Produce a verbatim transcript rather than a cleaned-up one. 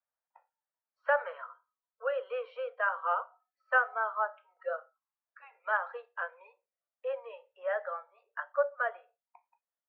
Sa mère, Weleje Dara Samaratunga Kumari Ami, est née et a grandi à Kotmale.